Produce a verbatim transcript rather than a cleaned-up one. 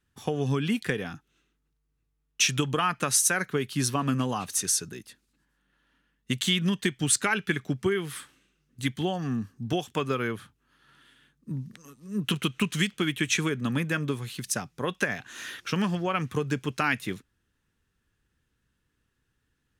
фахового лікаря чи до брата з церкви, який з вами на лавці сидить? Який, ну, типу, скальпель купив, диплом Бог подарив. Тобто тут відповідь очевидна, ми йдемо до фахівця. Проте, якщо ми говоримо про депутатів,